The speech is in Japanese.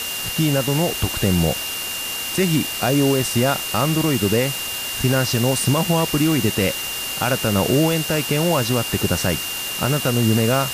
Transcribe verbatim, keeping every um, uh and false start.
フィーなどの特典も。ぜひ iOS や Android でフィナンシェのスマホアプリを入れて新たな応援体験を味わってください。あなたの夢が